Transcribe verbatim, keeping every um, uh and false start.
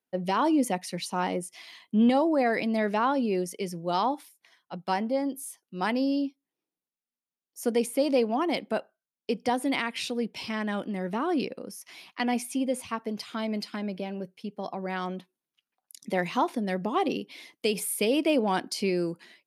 the values exercise, nowhere in their values is wealth, abundance, money. So they say they want it, but it doesn't actually pan out in their values. And I see this happen time and time again with people around their health and their body. They say they want to